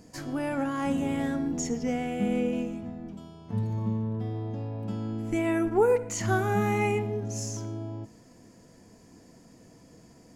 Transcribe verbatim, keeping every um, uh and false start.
where I am today. There were times